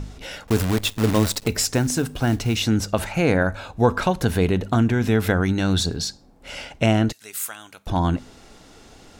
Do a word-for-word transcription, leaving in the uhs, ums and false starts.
with which the most extensive plantations of hair were cultivated under their very noses, and they frowned upon